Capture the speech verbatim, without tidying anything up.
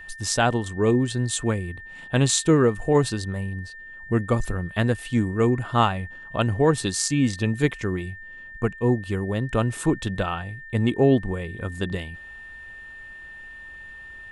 The saddles rose and swayed, and a stir of horses' manes, where Guthrum and a few rode high on horses seized in victory, but Ogier went on foot to die in the old way of the Dane.